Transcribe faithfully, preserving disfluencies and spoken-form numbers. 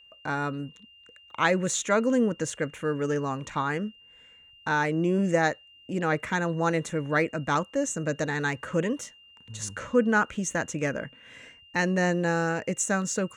Um, I was struggling with the script for a really long time. I knew that, you know, I kind of wanted to write about this, and but then and I couldn't, just mm. could not piece that together. And then uh, it sounds so